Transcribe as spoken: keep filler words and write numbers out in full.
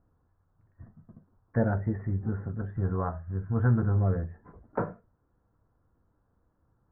Teraz jesteś dostatecznie zła, więc możemy rozmawiać.